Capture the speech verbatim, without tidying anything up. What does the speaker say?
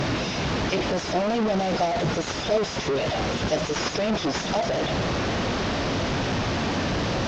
It was only when I got this close to it that the strangeness of it